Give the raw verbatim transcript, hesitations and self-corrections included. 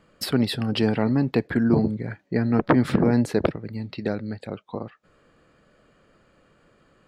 Le canzoni sono generalmente più lunghe e hanno più influenze provenienti dal metalcore.